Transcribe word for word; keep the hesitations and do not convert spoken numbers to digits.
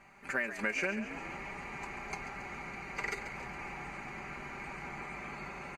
Transmission.